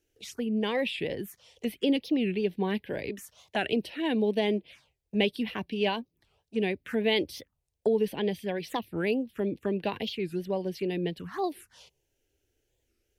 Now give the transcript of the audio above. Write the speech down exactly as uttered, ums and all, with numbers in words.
actually nourishes this inner community of microbes that in turn will then make you happier, you know, prevent all this unnecessary suffering from, from gut issues, as well as, you know, mental health.